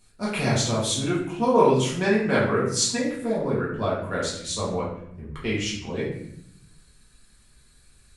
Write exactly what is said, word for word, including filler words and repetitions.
"A cast-off suit of clothes from any member of the snake family," replied Cresty somewhat impatiently.